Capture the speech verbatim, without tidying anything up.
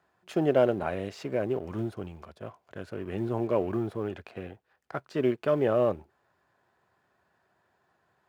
춘이라는 나의 시간이 오른손인 거죠. 그래서 이 왼손과 오른손을 이렇게 깍지를 껴면